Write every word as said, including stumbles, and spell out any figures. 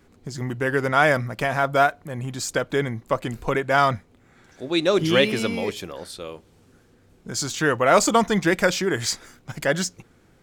He's going to be bigger than I am. I can't have that. And he just stepped in and fucking put it down. Well, we know Drake he... is emotional, so. This is true. But I also don't think Drake has shooters. Like, I just,